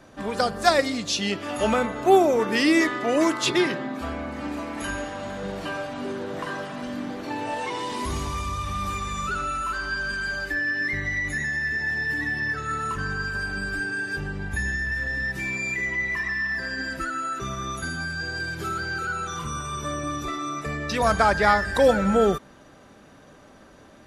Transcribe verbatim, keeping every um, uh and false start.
菩萨在一起，我们不离不弃。希望大家共沐